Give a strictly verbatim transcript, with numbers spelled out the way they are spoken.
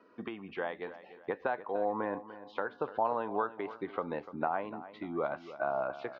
baby dragons, gets that going, man, starts the funneling work basically from this nine to uh, uh, six